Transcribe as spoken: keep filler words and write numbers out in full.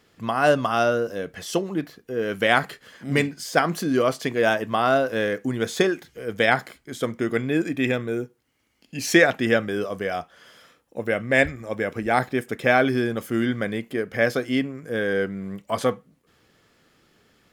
meget, meget øh, personligt øh, værk, mm. men samtidig også, tænker jeg, et meget øh, universelt øh, værk, som dykker ned i det her med, især det her med at være, at være mand, og være på jagt efter kærligheden, og føle, man ikke passer ind, øh, og så